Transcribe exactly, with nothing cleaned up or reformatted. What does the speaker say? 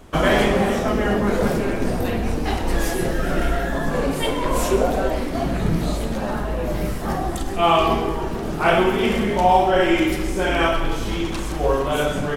Um, I believe we've already sent out the sheets for Let Us Bring